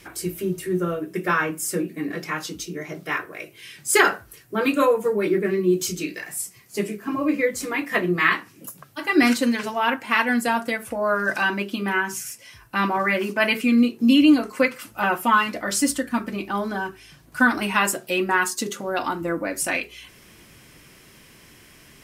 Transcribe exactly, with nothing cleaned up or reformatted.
to feed through the, the guides so you can attach it to your head that way. So let me go over what you're going to need to do this. So if you come over here to my cutting mat, like I mentioned, there's a lot of patterns out there for uh, making masks um, already, but if you're ne needing a quick uh, find, our sister company Elna currently has a mask tutorial on their website.